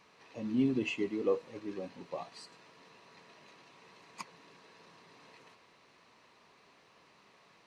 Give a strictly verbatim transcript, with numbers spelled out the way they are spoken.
and knew the schedule of everyone who passed.